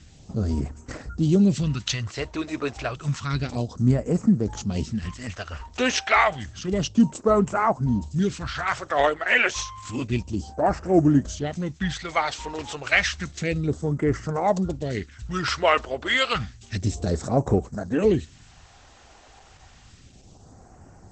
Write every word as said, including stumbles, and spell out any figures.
Oh je. Die Jungen von der Gen Z tun übrigens laut Umfrage auch mehr Essen wegschmeißen als Ältere. Das glaube ich. Vielleicht gibt's bei uns auch nie. Wir verschaffen daheim alles. Vorbildlich. Passt, Obelix. Ich hab noch ein bisschen was von unserem Restepfännle von gestern Abend dabei. Willst du mal probieren? Ja, das ist deine Frau kocht. Natürlich.